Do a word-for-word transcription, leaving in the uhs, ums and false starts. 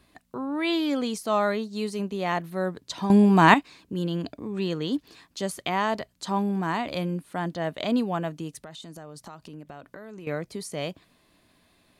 really sorry using the adverb 정말, meaning really. Just add 정말 in front of any one of the expressions I was talking about earlier to say